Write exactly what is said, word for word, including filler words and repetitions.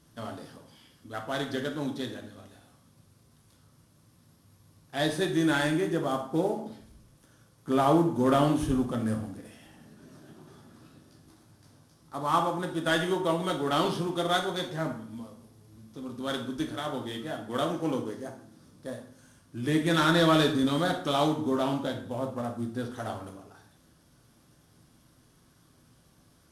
वाले हो, व्यापारिक जगत में ऊंचे जाने वाले हो। ऐसे दिन आएंगे जब आपको क्लाउड गोडाउन शुरू करने होंगे। अब आप अपने पिताजी को कहोगे मैं गोडाउन शुरू कर रहा हूँ, तो क्या तो तुम्हारी बुद्धि खराब हो गई क्या, गोडाउन खोलोगे क्या क्या? लेकिन आने वाले दिनों में क्लाउड गोडाउन का एक बहुत बड़ा बिजनेस खड़ा होने वाला है।